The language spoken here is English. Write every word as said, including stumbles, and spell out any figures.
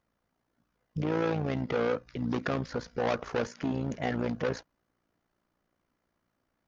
During winter, it becomes a spot for skiing and winter sports.